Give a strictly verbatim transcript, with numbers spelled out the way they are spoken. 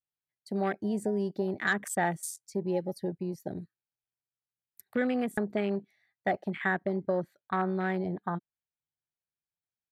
to more easily gain access to be able to abuse them. Grooming is something that can happen both online and offline.